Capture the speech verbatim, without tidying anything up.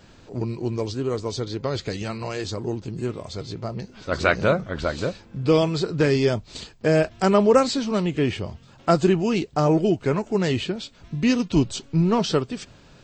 un, un dels llibres del Sergi Pàmies, que ja no és l'últim llibre del Sergi Pàmies. Exacte, exacte. Doncs deia, eh, enamorar-se és una mica això, atribuir a algú que no coneixes virtuts no certificades